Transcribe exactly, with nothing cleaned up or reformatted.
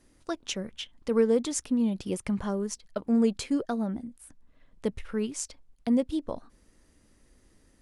Catholic Church, the religious community is composed of only two elements, the priest and the people.